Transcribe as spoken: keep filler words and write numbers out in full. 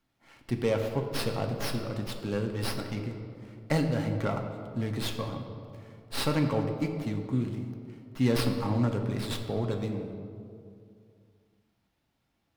Det bærer frugt til rette tid, og dets blade visner ikke. Alt hvad han gør, lykkes for ham. Sådan går det ikke de ugudelige. De er som avner, der blæses bort af vinden.